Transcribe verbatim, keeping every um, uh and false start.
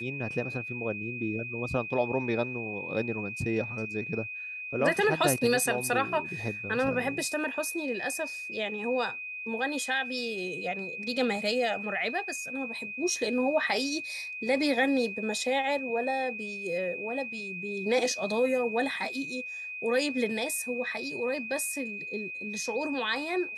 هتلاقي مثلا في مغنيين بيغنوا مثلا طول عمرهم بيغنوا اغاني رومانسيه وحاجات زي كده، فلو زي مفيش تامر حد حسني هيتنيه طول مثلا بصراحة. عمره بيحب أنا ما مثلا. بحبش تامر حسني للأسف، يعني هو مغني شعبي، يعني ليه جماهيرية مرعبة، بس أنا ما بحبوش لأنه هو حقيقي لا بيغني بمشاعر ولا بي ولا بي بيناقش قضايا، ولا حقيقي قريب للناس. هو حقيقي قريب بس ل- ل- لشعور معين.